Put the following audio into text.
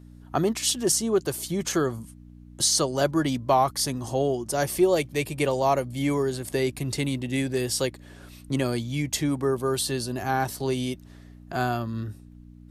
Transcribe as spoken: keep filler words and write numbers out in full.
I'm interested to see what the future of celebrity boxing holds. I feel like they could get a lot of viewers if they continue to do this, like, you know, a YouTuber versus an athlete. Um,